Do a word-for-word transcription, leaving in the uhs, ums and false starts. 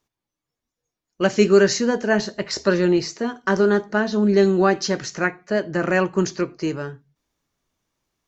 La figuració de traç expressionista ha donat pas a un llenguatge abstracte d'arrel constructiva.